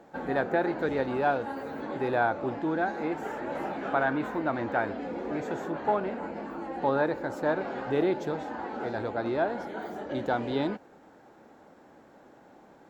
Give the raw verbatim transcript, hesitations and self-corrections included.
de la territorialidad de la cultura es para mí fundamental. Y eso supone poder ejercer derechos en las localidades y también